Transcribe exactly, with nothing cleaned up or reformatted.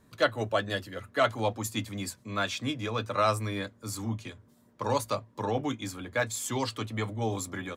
Как его поднять вверх, как его опустить вниз. Начни делать разные звуки. Просто пробуй извлекать все, что тебе в голову взбредет.